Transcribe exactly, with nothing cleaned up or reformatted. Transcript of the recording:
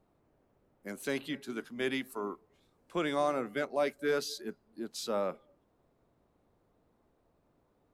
And thank you to the committee for putting on an event like this. It, it's uh,